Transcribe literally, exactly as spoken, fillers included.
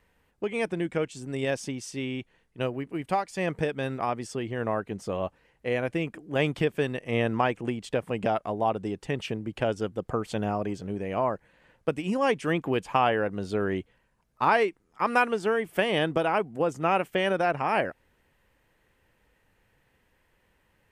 Looking at the new coaches in the S E C, you know, we've, we've talked Sam Pittman, obviously, here in Arkansas, and I think Lane Kiffin and Mike Leach definitely got a lot of the attention because of the personalities and who they are. But the Eli Drinkwitz hire at Missouri, I, I'm not a Missouri fan, but I was not a fan of that hire.